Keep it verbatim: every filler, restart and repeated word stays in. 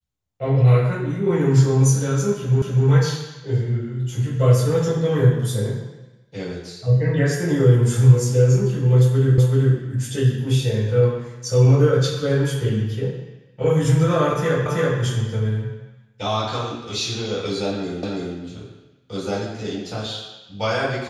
Ama Hakan iyi oynamış olması lazım ki bu, ki bu maç e, çünkü Barcelona çok dominant bu sene. Evet. Hakan'ın gerçekten iyi oynamış olması lazım ki bu maç böyle böyle üç üçe gitmiş yani. Tamam, savunmada açık vermiş belli ki. Ama hücumda da artı, yap, artı yapmış muhtemelen. Ya Hakan aşırı özenmiyorum, özenmiyorum hocam. Özellikle Inter bayağı bir